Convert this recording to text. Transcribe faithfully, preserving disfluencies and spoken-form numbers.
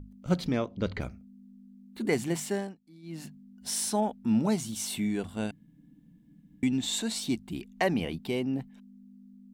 hotmail dot com. Today's lesson is sans moisissure. Une société américaine